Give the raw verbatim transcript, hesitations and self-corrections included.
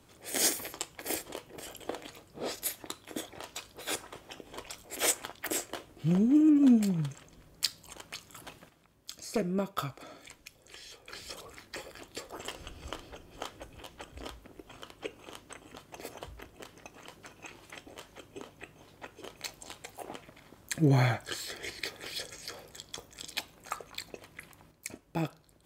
อืมแซ่บมากครับว้าปาก